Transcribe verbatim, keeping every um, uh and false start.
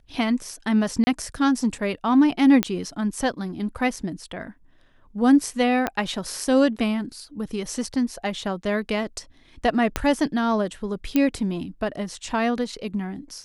Hence, I must next concentrate all my energies on settling in Christminster. Once there, I shall so advance, with the assistance I shall there get, that my present knowledge will appear to me but as childish ignorance.